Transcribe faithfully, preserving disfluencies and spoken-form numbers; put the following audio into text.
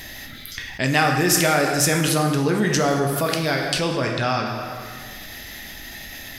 And now this guy, this Amazon delivery driver, fucking got killed by a dog.